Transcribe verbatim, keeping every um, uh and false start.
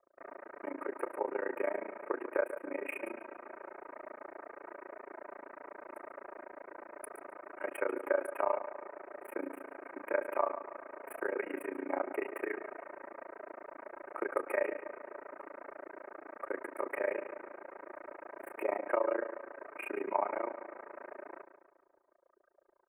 and click the folder again for the destination. I chose desktop since desktop is fairly easy to navigate to. Click OK. Click OK. Scan color should be mono.